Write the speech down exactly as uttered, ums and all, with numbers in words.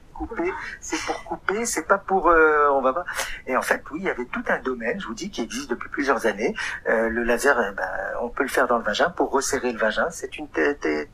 couper, c'est pour couper, c'est pas pour... Euh, on va pas... Et en fait, oui, il y avait tout un domaine, je vous dis, qui existe depuis plusieurs années. Euh, le laser, eh ben, on peut le faire dans le vagin pour resserrer le vagin. C'est une